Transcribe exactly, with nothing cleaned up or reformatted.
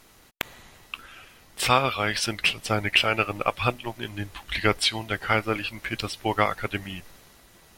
Zahlreich sind seine kleineren Abhandlungen in den Publikationen der Kaiserlichen Petersburger Akademie.